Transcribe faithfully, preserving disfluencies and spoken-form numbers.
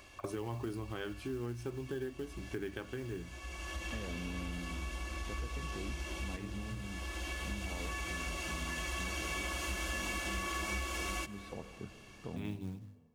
fazer uma coisa no Revit hoje você não teria conhecido, teria que aprender. É, eu até tentei, mas não, não rola no software. Então, uhum.